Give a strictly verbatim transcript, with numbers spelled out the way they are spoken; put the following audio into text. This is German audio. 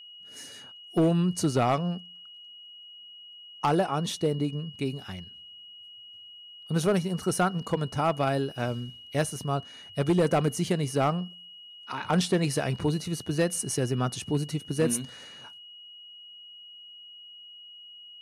um zu sagen, alle Anständigen gegen einen. Und das fand ich einen interessanten Kommentar, weil ähm, erstes Mal, er will ja damit sicher nicht sagen, anständig ist ja eigentlich positives besetzt, ist ja semantisch positiv besetzt. Mhm.